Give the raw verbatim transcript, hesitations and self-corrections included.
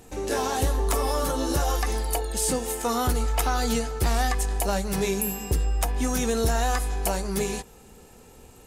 I am gonna love you. It's so funny how you act like me. You even laugh like me.